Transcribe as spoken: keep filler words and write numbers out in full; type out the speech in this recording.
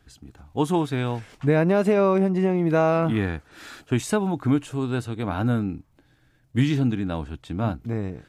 어서 오세요. 네, 안녕하세요. 현진영입니다. 예, 저희 시사본부 금요초대석에 많은 뮤지션들이 나오셨지만 네.